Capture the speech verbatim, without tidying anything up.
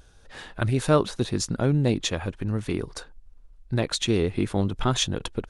and he felt that his own nature had been revealed. Next year he formed a passionate but